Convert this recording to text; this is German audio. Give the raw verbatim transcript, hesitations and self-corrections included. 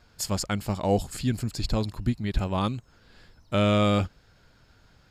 was einfach auch vierundfünfzigtausend Kubikmeter waren. Äh,